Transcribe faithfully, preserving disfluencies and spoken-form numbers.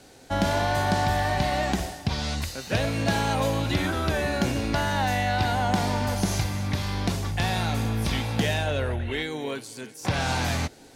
Then I hold you in my arms, and together we watch the time.